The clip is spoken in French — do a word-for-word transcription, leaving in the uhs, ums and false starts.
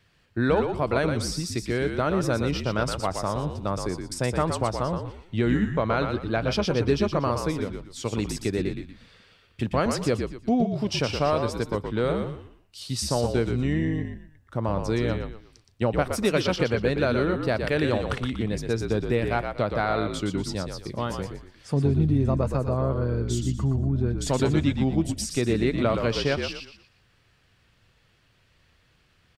L'autre problème aussi, c'est que dans les années justement soixante, dans ces cinquante soixante, il y a eu pas mal... La recherche avait déjà commencé là, sur les psychédéliques. Puis le problème, c'est qu'il y a beaucoup de chercheurs de cette époque-là qui sont devenus, comment dire... Ils ont parti des recherches qui avaient bien de l'allure, puis après, ils ont pris une espèce de dérape totale pseudo-scientifique. Ouais. Ils sont devenus des ambassadeurs, euh, des, des gourous de... Ils sont devenus des gourous du psychédélique. Leurs recherches...